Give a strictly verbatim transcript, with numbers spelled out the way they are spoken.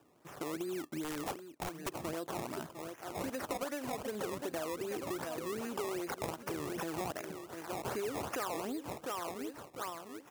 forty years of the coil trauma, who discovered her husband's infidelity within three days after their wedding. She is strong, strong, strong.